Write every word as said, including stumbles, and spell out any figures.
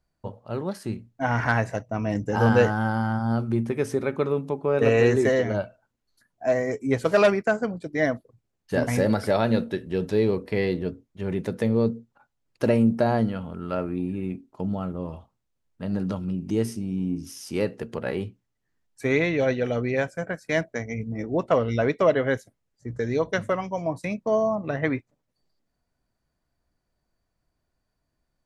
o algo así. Ajá, exactamente. Donde Ah, viste que sí recuerdo un poco de la ese, película. eh, y eso que la viste hace mucho tiempo, Ya hace imagínate. demasiados años. te- yo te digo que yo, yo ahorita tengo treinta años. La vi como a los, en el dos mil diecisiete por ahí. Sí, yo, yo la vi hace reciente y me gusta, la he visto varias veces. Si te digo que fueron como cinco, las he visto.